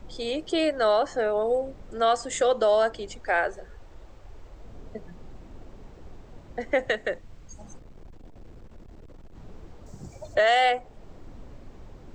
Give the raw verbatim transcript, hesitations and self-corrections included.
Kiki, nossa, é o nosso xodó aqui de casa. É,